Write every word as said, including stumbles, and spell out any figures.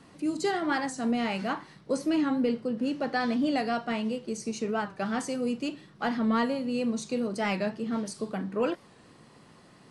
future हमारा समय आएगा उसमें हम बिल्कुल भी पता नहीं लगा पाएंगे कि इसकी शुरुआत कहाँ से हुई थी और हमारे लिए मुश्किल हो जाएगा कि हम इसको कंट्रोल